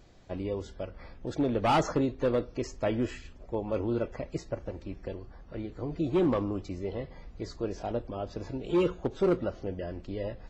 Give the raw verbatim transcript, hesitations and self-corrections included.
लिया उस पर, उसने लिबास खरीदते वक्त किस तायुश को मरहूज रखा है, इस पर तनकीद करूं और ये कहूं कि ये ममनू चीजें हैं। इसको रिसालत में आप सल्लल्लाहु अलैहि वसल्लम ने एक खूबसूरत लफ्ज में बयान किया है